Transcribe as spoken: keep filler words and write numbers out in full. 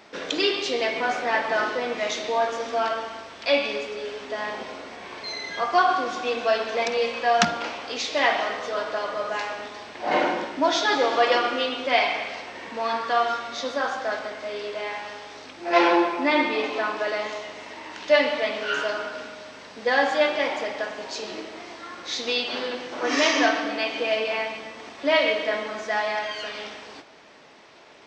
Lépcsőnek használta a könyves polcokat egész délután. A kaktuszbimbait lenyírta és felboncolta a babát. Most nagyobb vagyok, mint te, mondta, s az asztal tetejére. Nem bírtam vele, tönkre nyúzott, de azért tetszett a kicsi. S végül, hogy megrakni ne kelljen, leültem hozzá játszani.